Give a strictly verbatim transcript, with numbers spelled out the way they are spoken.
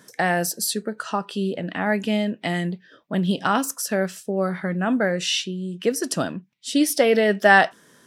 as super cocky and arrogant, and when he asks her for her number, she gives it to him. She stated that